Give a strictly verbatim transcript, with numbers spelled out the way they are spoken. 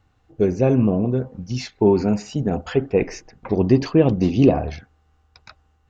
The Allemands disposent ainsi d'un prétexte pour détruire des villages.